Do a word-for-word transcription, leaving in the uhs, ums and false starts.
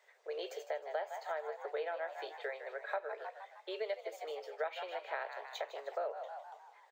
We need to spend less time with the weight on our feet during the recovery, even if this means rushing the cat and checking the boat.